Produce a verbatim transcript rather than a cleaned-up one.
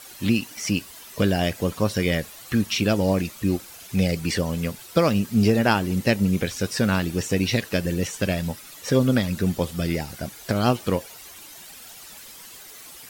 lì sì, quella è qualcosa che più ci lavori più ne hai bisogno, però in, in generale in termini prestazionali questa ricerca dell'estremo secondo me è anche un po' sbagliata. Tra l'altro